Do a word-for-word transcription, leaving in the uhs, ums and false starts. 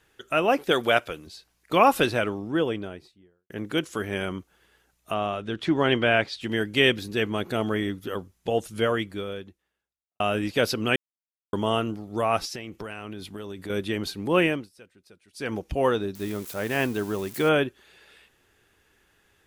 I like their weapons. Goff has had a really nice year, and good for him. Uh, their two running backs, Jahmyr Gibbs and Dave Montgomery, are both very good. Uh, he's got some nice. Ramon Ross Saint Brown is really good. Jameson Williams, et cetera, et cetera. Sam Laporta, the, the young tight end, they're really good.